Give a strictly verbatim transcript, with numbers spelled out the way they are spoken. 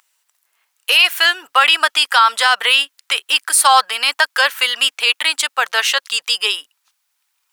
एह् फिल्म बड़ी मती कामयाब रेही ते इक सौ दिनें तक्कर फिल्मी थिएटरें च प्रदर्शत कीती गेई।